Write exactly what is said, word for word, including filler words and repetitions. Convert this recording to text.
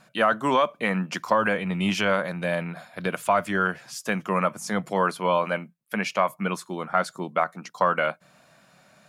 Yeah, I grew up in Jakarta, Indonesia, and then I did a five-year stint growing up in Singapore as well, and then finished off middle school and high school back in Jakarta.